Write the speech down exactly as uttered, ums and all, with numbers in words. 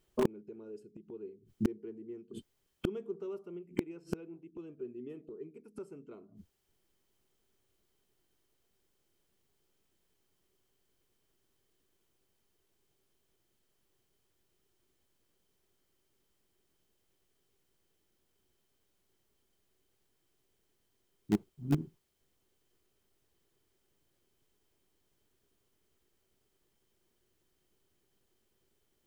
en el tema de este tipo de, de emprendimientos. Tú me contabas también que querías hacer algún tipo de emprendimiento. ¿En qué te estás centrando?